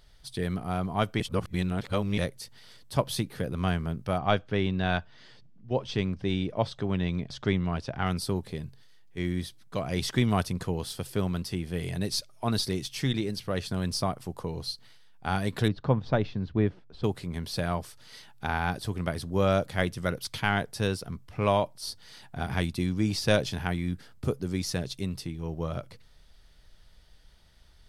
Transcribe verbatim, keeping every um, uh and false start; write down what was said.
Jim. Um, I've been top secret at the moment, but I've been uh, watching the Oscar-winning screenwriter Aaron Sorkin, who's got a screenwriting course for film and T V, and it's honestly, it's truly inspirational, insightful course. Uh, it includes conversations with Sorkin himself, uh, talking about his work, how he develops characters and plots, uh, how you do research and how you put the research into your work.